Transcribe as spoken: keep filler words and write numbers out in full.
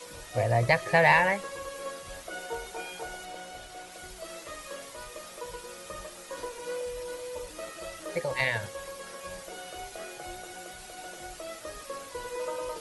Vậy là chắc sáo đá đấy. Thế còn A à?